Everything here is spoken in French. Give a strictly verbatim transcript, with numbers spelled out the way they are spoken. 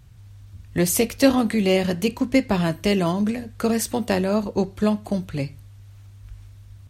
Le secteur angulaire découpé par un tel angle correspond alors au plan complet.